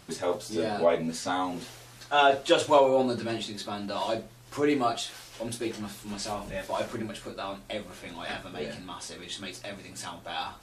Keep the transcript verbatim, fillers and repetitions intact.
This helps to yeah. widen the sound. Uh, just while we're on the Dimension Expander, I pretty much, I'm speaking for myself here, but I pretty much put down everything I ever make yeah. in Massive. It just makes everything sound better.